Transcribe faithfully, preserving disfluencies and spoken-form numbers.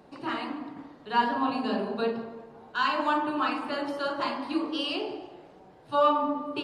Thank Rajamouli Garu, but I want to myself, sir, thank you A for